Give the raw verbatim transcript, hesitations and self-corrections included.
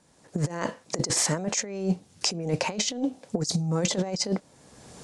that the defamatory communication was motivated